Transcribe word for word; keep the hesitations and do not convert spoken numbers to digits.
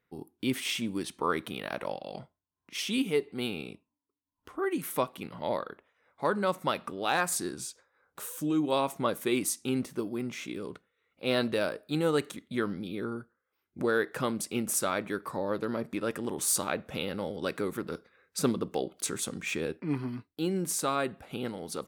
if she was breaking at all. She hit me pretty fucking hard. Hard enough my glasses flew off my face into the windshield. And, uh, you know, like your mirror, where it comes inside your car, there might be like a little side panel, like over the some of the bolts or some shit. Mm-hmm. Inside panels of